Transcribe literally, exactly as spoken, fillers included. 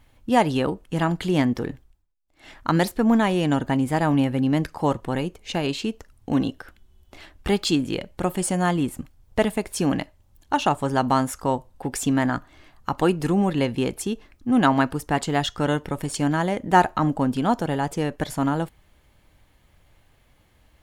iar eu eram clientul. Am mers pe mâna ei în organizarea unui eveniment corporate și a ieșit unic. Precizie, profesionalism, perfecțiune. Așa a fost la Bansko cu Ximena. Apoi drumurile vieții nu ne-au mai pus pe aceleași cărări profesionale, dar am continuat o relație personală